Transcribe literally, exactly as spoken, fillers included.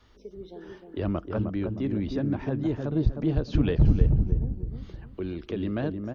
يا قلبي يدير ويسن هذه خرجت بها السلاف، والكلمات